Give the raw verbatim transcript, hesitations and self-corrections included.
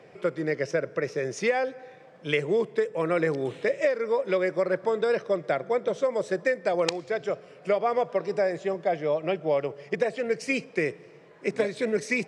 Esto tiene que ser presencial, les guste o no les guste. Ergo, lo que corresponde ahora es contar. ¿Cuántos somos? ¿setenta? Bueno, muchachos, los vamos porque esta decisión cayó, no hay quórum. Esta decisión no existe. Esta decisión no existe.